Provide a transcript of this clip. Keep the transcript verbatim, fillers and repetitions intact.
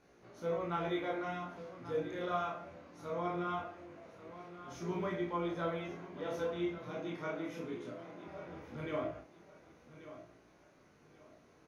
सर्व नागरिकांना, जनतेला सर्वांना शुभमय दीपावली जावी यासाठी हार्दिक हार्दिक शुभेच्छा। धन्यवाद।